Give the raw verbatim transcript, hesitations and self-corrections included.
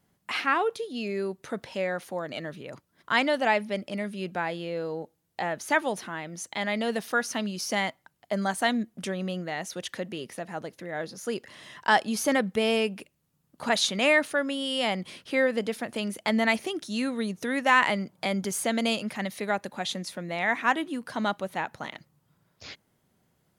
How do you prepare for an interview? I know that I've been interviewed by you uh, several times, and I know the first time you sent, unless I'm dreaming this, which could be because I've had like three hours of sleep, uh, you sent a big questionnaire for me, and here are the different things. And then I think you read through that and, and disseminate and kind of figure out the questions from there. How did you come up with that plan?